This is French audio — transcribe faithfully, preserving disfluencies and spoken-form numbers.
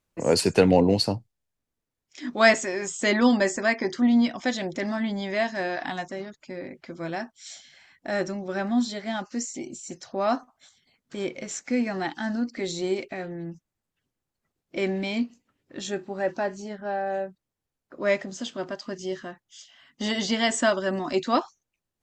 Ouais, c'est tellement long ça. Ouais, c'est c'est long, mais c'est vrai que tout l'univers. En fait, j'aime tellement l'univers euh, à l'intérieur que, que voilà. Euh, donc vraiment, je dirais un peu ces, ces trois. Et est-ce qu'il y en a un autre que j'ai euh, aimé? Je pourrais pas dire. euh, Ouais, comme ça, je pourrais pas trop dire. Je, je dirais ça vraiment. Et toi?